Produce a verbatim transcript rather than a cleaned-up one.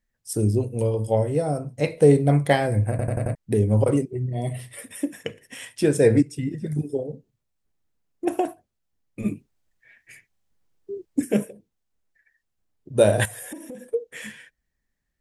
sử dụng ờ, gói ờ, ét tê năm k chẳng hạn để mà gọi điện về nhà, chia sẻ vị trí trên Google. Để